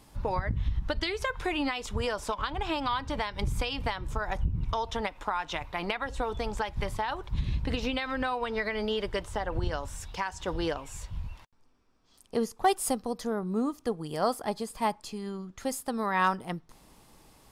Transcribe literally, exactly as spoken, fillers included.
board, but these are pretty nice wheels, so I'm gonna hang on to them and save them for an alternate project. I never throw things like this out because you never know when you're gonna need a good set of wheels, caster wheels. It was quite simple to remove the wheels. I just had to twist them around and